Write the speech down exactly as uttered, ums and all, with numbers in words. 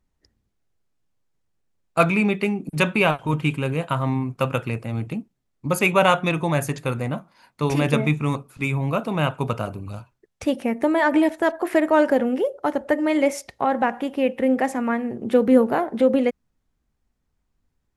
अगली मीटिंग जब भी आपको ठीक लगे हम तब रख लेते हैं मीटिंग। बस एक बार आप मेरे को मैसेज कर देना, तो मैं ठीक जब है। भी फ्री होऊंगा तो मैं आपको बता दूंगा। ठीक है, तो मैं अगले हफ्ते आपको फिर कॉल करूंगी, और तब तक मैं लिस्ट और बाकी केटरिंग का सामान जो भी होगा, जो भी